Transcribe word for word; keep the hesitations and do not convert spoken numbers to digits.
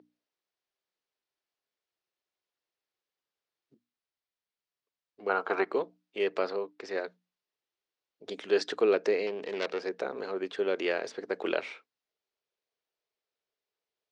Bueno, qué rico. Y de paso que sea que incluyas chocolate en en la receta, mejor dicho, lo haría espectacular.